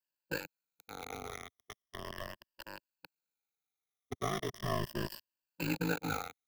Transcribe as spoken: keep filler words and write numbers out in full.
The Bible tells us, even at night,